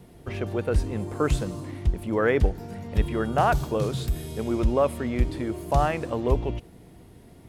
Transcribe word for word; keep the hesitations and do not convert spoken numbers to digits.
Worship with us in person if you are able. And if you are not close, then we would love for you to find a local church